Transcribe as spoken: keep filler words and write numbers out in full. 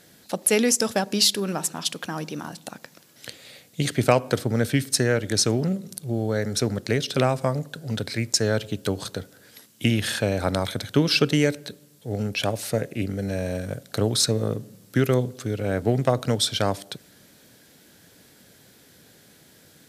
Erzähl uns doch, wer bist du und was machst du genau in deinem Alltag? Ich bin Vater von einem fünfzehnjährigen Sohn, der im Sommer die Lehrstelle anfängt, und eine dreizehnjährige Tochter. Ich äh, habe Architektur studiert und arbeite in einem grossen Büro für eine Wohnbaugenossenschaft.